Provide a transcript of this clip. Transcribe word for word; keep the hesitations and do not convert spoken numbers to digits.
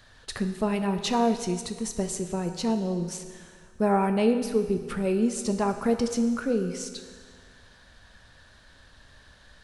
to confine our charities to the specified channels, where our names will be praised and our credit increased.